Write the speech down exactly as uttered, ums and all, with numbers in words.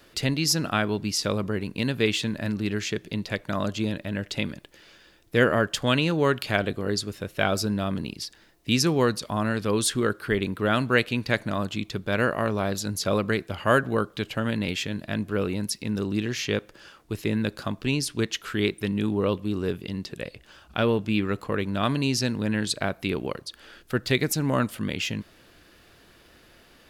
Attendees and I will be celebrating innovation and leadership in technology and entertainment. There are twenty award categories with one thousand nominees. These awards honor those who are creating groundbreaking technology to better our lives and celebrate the hard work, determination, and brilliance in the leadership within the companies which create the new world we live in today. I will be recording nominees and winners at the awards. For tickets and more information,